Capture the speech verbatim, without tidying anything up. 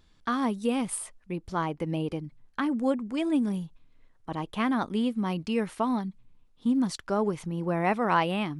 "Ah, yes," replied the maiden, "I would willingly, but I cannot leave my dear fawn. He must go with me wherever I am."